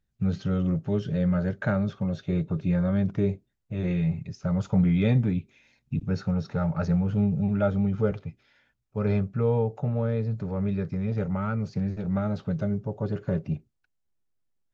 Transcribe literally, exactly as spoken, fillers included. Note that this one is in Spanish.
nuestros grupos eh, más cercanos con los que cotidianamente eh, estamos conviviendo y, y pues con los que vam- hacemos un, un lazo muy fuerte. Por ejemplo, ¿cómo es en tu familia? ¿Tienes hermanos? ¿Tienes hermanas? Cuéntame un poco acerca de ti.